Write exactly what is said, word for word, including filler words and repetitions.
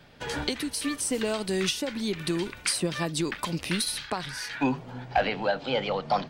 Et tout de suite, c'est l'heure de Chablis Hebdo sur Radio Campus Paris. Où avez-vous appris à dire autant de